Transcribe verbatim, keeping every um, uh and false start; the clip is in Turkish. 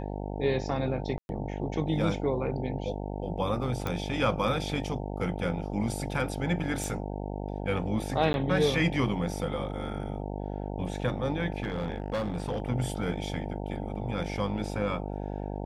e, sahneler çekiliyormuş. Bu çok ilginç yani, bir olaydı benim için. O, o bana da mesela şey ya bana şey çok garip gelmiş. Hulusi Kentmen'i bilirsin. Yani Hulusi Kentmen şey diyordu mesela. E, Hulusi Kentmen diyor ki hani ben mesela otobüsle işe gidip geliyordum. Yani şu an mesela